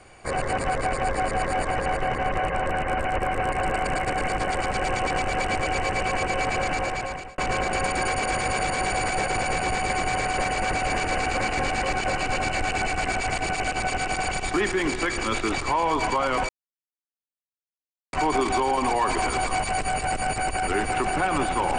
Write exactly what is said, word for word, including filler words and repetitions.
Sleeping sickness is caused by a protozoan organism, the trypanosome.